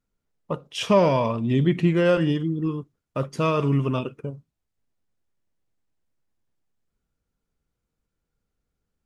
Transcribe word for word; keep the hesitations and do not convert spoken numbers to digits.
अच्छा, ये भी ठीक है यार, ये भी मतलब अच्छा रूल बना रखा है।